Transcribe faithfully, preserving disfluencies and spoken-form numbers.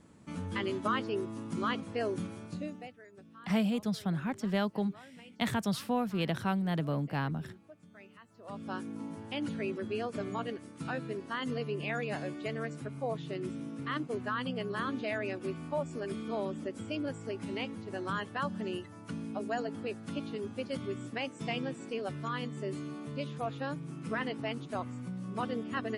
An inviting, light-filled, two-bedroom apartment. Hij heet ons van harte welkom en gaat ons voor via de gang naar de woonkamer. Entry reveals a modern, open-plan living area of generous proportions, ample dining and lounge area with porcelain floors that seamlessly connect to the large balcony, a well-equipped kitchen fitted with Smeg stainless steel appliances, dishwasher, granite benchtops, modern cabinet